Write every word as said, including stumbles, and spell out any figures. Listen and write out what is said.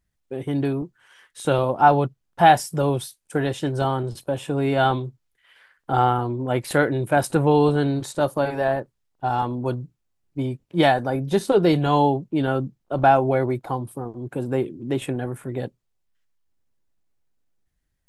Hindu. So I would pass those traditions on, especially um, um, like certain festivals and stuff like that. Um, would be yeah, like just so they know, you know, about where we come from, because they they should never forget.